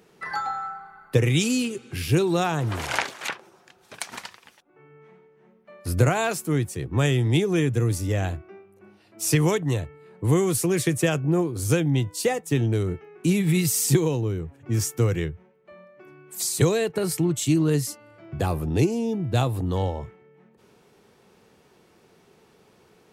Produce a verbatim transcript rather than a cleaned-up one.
Три желания. Здравствуйте, мои милые друзья! Сегодня вы услышите одну замечательную и веселую историю. Все это случилось давным-давно.